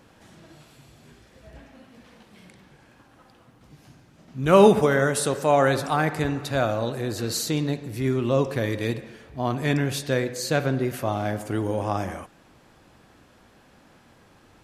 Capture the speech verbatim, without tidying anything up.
Nowhere, so far as I can tell, is a scenic view located on Interstate seventy-five through Ohio.